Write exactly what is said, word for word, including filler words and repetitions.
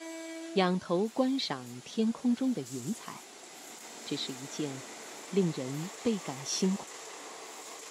仰头观赏天空中的云彩，这是一件令人倍感辛苦